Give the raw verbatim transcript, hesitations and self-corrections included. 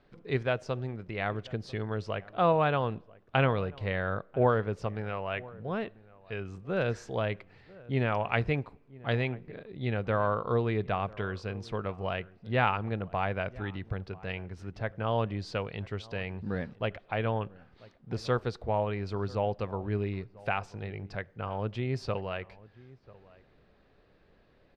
if that's something that the average consumer is like, oh, I don't, I don't really care, or if it's something they're like, what is this? Like, you know, I think, I think, you know, there are early adopters and sort of like, yeah, I'm going to buy that three D printed thing because the technology is so interesting. Right. Like, I don't, the surface quality is a result of a really fascinating technology. So like,